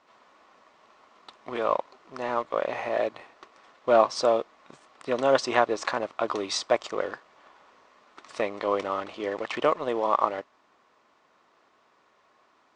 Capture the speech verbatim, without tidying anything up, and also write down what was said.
we'll now go ahead, well, so you'll notice you have this kind of ugly specular thing going on here, which we don't really want on our